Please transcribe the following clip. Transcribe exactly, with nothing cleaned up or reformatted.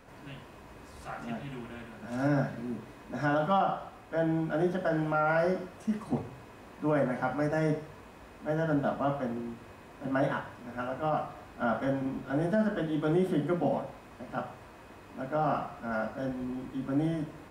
สาธิตให้ดูได้ด้วยอ่านะฮะแล้วก็เป็นอันนี้จะเป็นไม้ที่ขุดด้วยนะครับไม่ได้ไม่ได้เป็นแบบว่าเป็นเป็นไม้อัดนะฮะแล้วก็อ่าเป็นอันนี้น่าจะเป็น Ebony Fingerboard นะครับแล้วก็อ่าเป็น Ebony